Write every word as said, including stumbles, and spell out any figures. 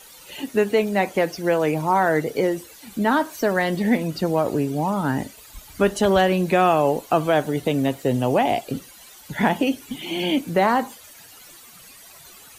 the thing that gets really hard is not surrendering to what we want, but to letting go of everything that's in the way, right? That's,